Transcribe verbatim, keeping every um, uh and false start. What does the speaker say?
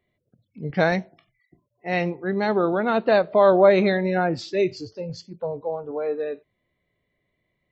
Okay? And remember, we're not that far away here in the United States as things keep on going the way that